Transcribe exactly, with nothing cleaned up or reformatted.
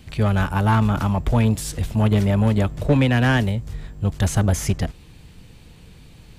ukiwa na alama ama points elfu moja mia moja kumi na nane nukta saba sita.